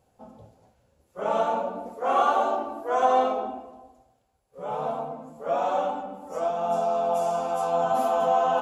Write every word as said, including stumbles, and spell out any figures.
From, from, from, from, from, from.